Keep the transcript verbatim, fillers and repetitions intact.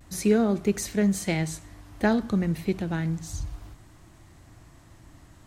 El text francès, tal com hem fet abans.